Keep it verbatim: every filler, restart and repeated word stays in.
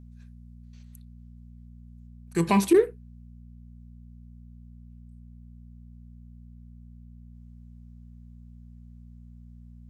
Que penses-tu?